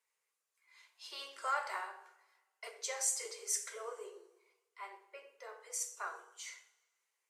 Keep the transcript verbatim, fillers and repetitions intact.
He got up, adjusted his clothing, and picked up his pouch.